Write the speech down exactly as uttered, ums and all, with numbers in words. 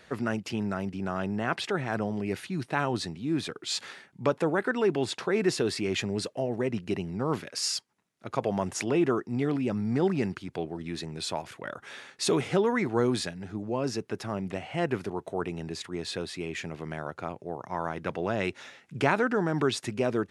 of nineteen ninety-nine, Napster had only a few thousand users, but the record label's trade association was already getting nervous. A couple months later, nearly a million people were using the software. So Hillary Rosen, who was at the time the head of the Recording Industry Association of America, or R I A A, gathered her members together